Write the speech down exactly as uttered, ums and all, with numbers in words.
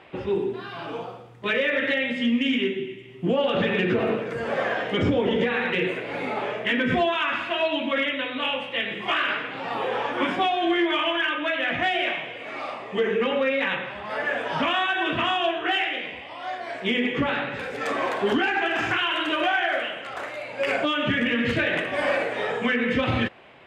food. But everything she needed was in the cup before he got there. And before our souls were in the lost and found, before we were on our way to hell with no way out, God was already in Christ, reconciling the world unto himself when justice